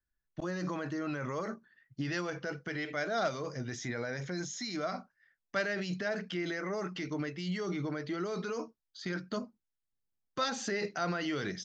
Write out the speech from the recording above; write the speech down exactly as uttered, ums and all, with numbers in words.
puede cometer un error y debo estar preparado, es decir, a la defensiva, para evitar que el error que cometí yo, que cometió el otro, ¿cierto?, pase a mayores.